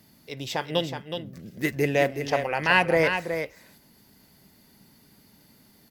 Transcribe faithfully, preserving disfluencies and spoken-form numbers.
e diciamo, non, diciamo, non de, del, diciamo, la madre, madre